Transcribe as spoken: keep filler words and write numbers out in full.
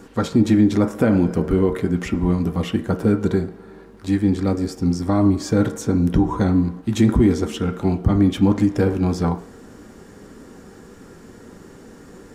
Właśnie dziewięć lat temu to było, kiedy przybyłem do waszej katedry. Dziewięć lat jestem z wami sercem, duchem i dziękuję za wszelką pamięć modlitewną, za